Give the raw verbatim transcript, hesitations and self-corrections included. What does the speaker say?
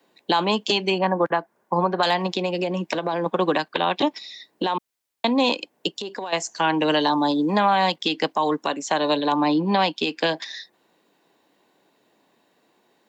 ළමයෙක් ඒ දේ ගැන ගොඩක් කොහොමද බලන්නේ කියන එක ගැන හිතලා බලනකොට ගොඩක් වෙලාවට ළමයන්නේ එක එක වයස් කාණ්ඩවල ළමයි ඉන්නවා, එක එක පෞල් පරිසරවල ළමයි ඉන්නවා, එක එක